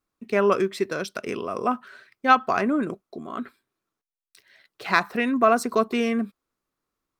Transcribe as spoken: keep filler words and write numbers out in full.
kello yksitoista illalla ja painuin nukkumaan. Catherine palasi kotiin